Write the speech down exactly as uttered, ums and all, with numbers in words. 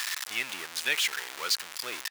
The Indians' victory was complete.